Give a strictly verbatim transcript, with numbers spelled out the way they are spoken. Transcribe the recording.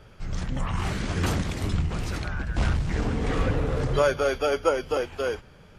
What's the matter? Not feeling good? Дай, дай, дай, дай, дай, дай.